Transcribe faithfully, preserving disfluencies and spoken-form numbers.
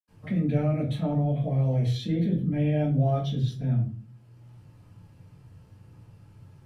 walking down a tunnel while a seated man watches them.